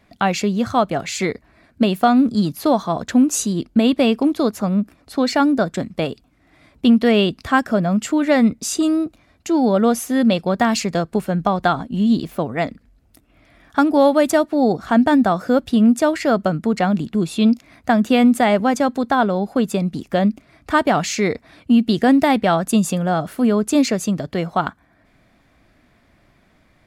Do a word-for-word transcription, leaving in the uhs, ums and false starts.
二十一号表示，美方已做好重启美北工作层磋商的准备，并对他可能出任新驻俄罗斯美国大使的部分报道予以否认。韩国外交部韩半岛和平交涉本部长李杜勋当天在外交部大楼会见比根，他表示与比根代表进行了富有建设性的对话。